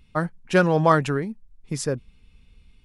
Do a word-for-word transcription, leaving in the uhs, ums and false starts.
"General Marjorie," he said.